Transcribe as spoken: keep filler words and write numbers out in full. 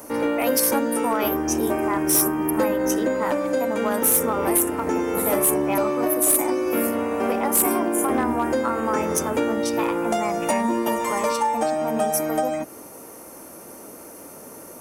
Range from toy teacups, tiny teacup, and the world's smallest coffee coolers available for sale. We also have one-on-one online telephone chat in Mandarin, English, and Japanese for your